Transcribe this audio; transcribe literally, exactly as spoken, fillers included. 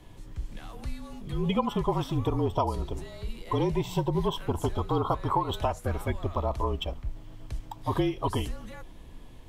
Digamos que el cofre intermedio está bueno también. cuarenta y sesenta minutos, perfecto. Todo el Happy Hole está perfecto para aprovechar. Ok, ok.